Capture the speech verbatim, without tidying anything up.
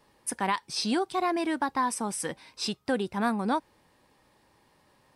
それから塩キャラメルバターソース、しっとり卵の